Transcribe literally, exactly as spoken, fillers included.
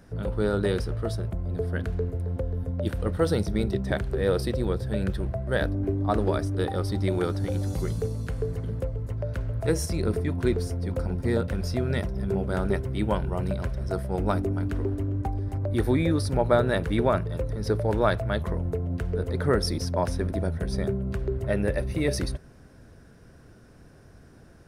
and where there is a person in the frame. If a person is being detected, the L C D will turn into red, otherwise the L C D will turn into green. Let's see a few clips to compare M C U Net and MobileNet V one running on TensorFlow Lite Micro. If we use MobileNet V one and TensorFlow Lite Micro, the accuracy is about seventy-five percent and the F P S is